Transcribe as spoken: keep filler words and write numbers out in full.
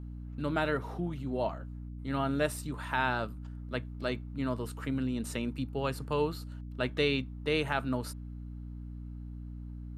no matter who you are, you know, unless you have like like you know those criminally insane people, I suppose, like they they have no